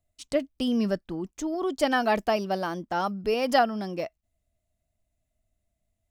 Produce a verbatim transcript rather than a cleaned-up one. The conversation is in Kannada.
ಸ್ಟಡ್ ಟೀಮ್ ಇವತ್ತು ಚೂರೂ ಚೆನ್ನಾಗ್ ಆಡ್ತಾ ಇಲ್ವಲ ಅಂತ ಬೇಜಾರು ನಂಗೆ.